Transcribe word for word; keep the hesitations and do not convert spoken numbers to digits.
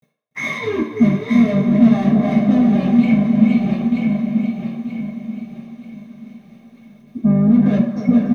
बहुत अच्छे